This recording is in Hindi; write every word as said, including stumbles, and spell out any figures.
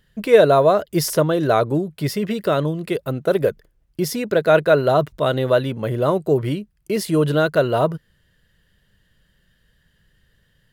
के अलावा इस समय लागू किसी भी कानून के अंतर्गत इसी प्रकार का लाभ पाने वाली महिलाओं को भी इस योजना का लाभ